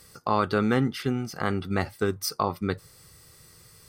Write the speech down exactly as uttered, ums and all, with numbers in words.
are dimensions and methods of mechanics.